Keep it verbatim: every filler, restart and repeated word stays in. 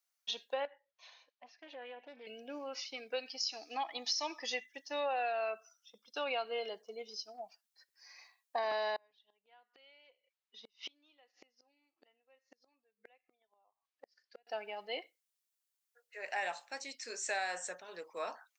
J'ai pas... Est-ce que j'ai regardé des nouveaux films? Bonne question. Non, il me semble que j'ai plutôt, euh, j'ai plutôt regardé la télévision en fait. Euh, j'ai regardé, j'ai fini la saison, la nouvelle saison de Black Mirror. Est-ce que toi t'as regardé? Euh, alors, pas du tout. Ça, ça parle de quoi?